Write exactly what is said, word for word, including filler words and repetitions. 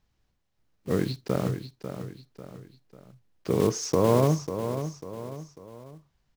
Hoje tá, hoje tá, hoje tá, hoje tá. Tô só, só, só, só.